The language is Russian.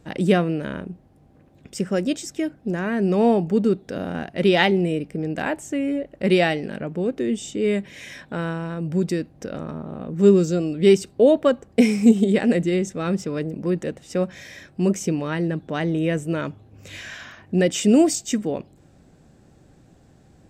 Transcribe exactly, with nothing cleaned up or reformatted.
явно психологических, да, но будут а, реальные рекомендации, реально работающие, а, будет а, выложен весь опыт, и я надеюсь, вам сегодня будет это все максимально полезно. Начну с чего?